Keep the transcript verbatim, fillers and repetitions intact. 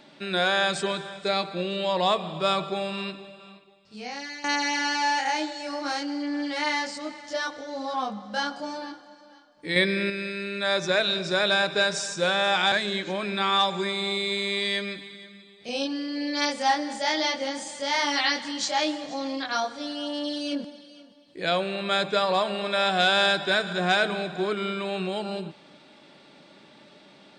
الناس اتقوا ربكم يا أيها الناس اتقوا ربكم إن زلزلة الساعة شيء عظيم إن زلزلة الساعة شيء عظيم يوم ترونها تذهل كل مرضعة